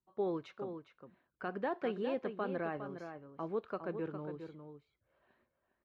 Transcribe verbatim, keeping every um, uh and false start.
полочкам. полочкам. Когда-то Когда ей это понравилось, понравилось, а вот как а обернулось. Вот как обернулось.